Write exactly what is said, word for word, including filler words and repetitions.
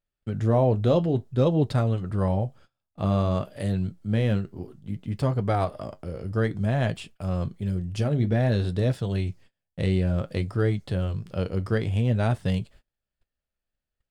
draw, double double time limit draw. Uh, and man, you, you talk about a, a great match. Um, you know, Johnny B. Bad is definitely a uh, a great um, a, a great hand, I think.